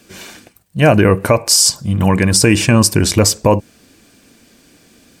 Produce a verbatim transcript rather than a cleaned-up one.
yeah, there are cuts in organizations, there's less budget.